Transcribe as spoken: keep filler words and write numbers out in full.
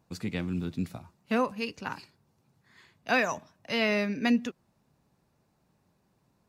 måske gerne vil møde din far. Jo, helt klart. Jo, jo. Øh, men du...